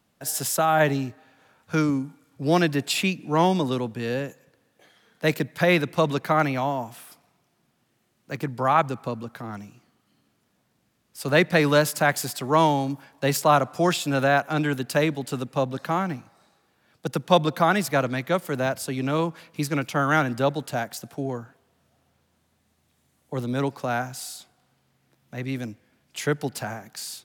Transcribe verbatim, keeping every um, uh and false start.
society who wanted to cheat Rome a little bit, they could pay the publicani off. They could bribe the publicani. So they pay less taxes to Rome. They slide a portion of that under the table to the publicani. But the publicani's got to make up for that, so you know he's going to turn around and double tax the poor or the middle class, maybe even triple tax.